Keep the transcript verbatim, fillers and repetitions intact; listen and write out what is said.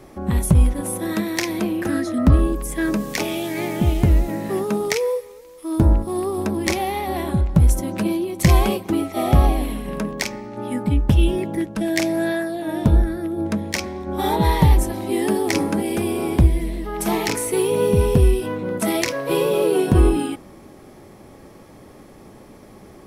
I see the sign, cause you need some air. Ooh, ooh, ooh, yeah. Mister, can you take me there? You can keep the dove. All I ask of you is taxi, take me.